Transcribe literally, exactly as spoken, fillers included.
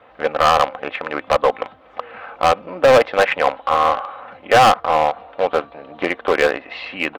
WinRAR или чем-нибудь подобным. А, ну, давайте начнем. А, я, а, вот эта директория си